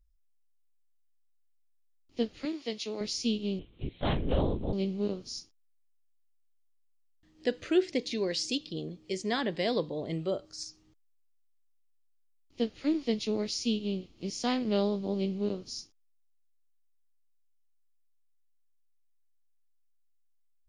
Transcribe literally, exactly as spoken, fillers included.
The proof that you're seeking is not available in books. The proof that you are seeking is not available in books. The proof that you're seeking is not available in books.